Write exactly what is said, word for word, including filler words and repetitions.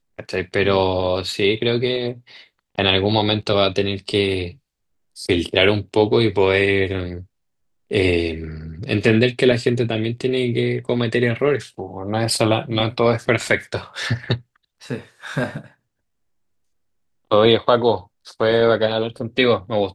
¿cachai? Pero sí, creo que en algún momento va a tener que filtrar un poco y poder eh, entender que la gente también tiene que cometer errores, po, no es sola- no todo es perfecto. Sí. Oye, Joaco, fue bacán hablar contigo, me gustó.